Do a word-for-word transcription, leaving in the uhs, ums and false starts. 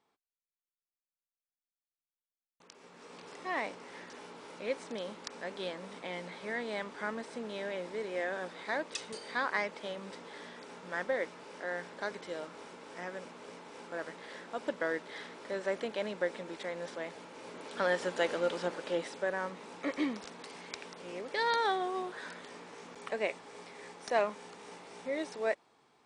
Hi, it's me again, and here I am promising you a video of how to how I tamed my bird, or cockatiel. I haven't, whatever. I'll put bird, because I think any bird can be trained this way, unless it's like a little tougher case. But um, here we go. Okay, so here's what